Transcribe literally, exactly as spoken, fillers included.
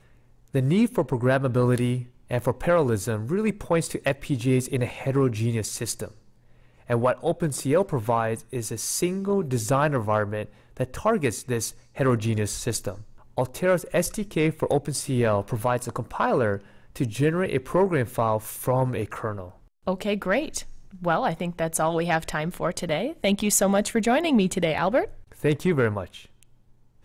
The need for programmability and for parallelism really points to F P G As in a heterogeneous system. And what OpenCL provides is a single design environment that targets this heterogeneous system. Altera's S D K for OpenCL provides a compiler to generate a program file from a kernel. Okay, great. Well, I think that's all we have time for today. Thank you so much for joining me today, Albert. Thank you very much.